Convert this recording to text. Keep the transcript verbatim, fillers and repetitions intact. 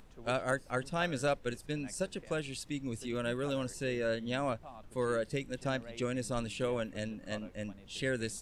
Uh, our, our time is up, but it's been such a pleasure speaking with you, and I really want to say uh, Nyawa for uh, taking the time to join us on the show and, and, and, and share this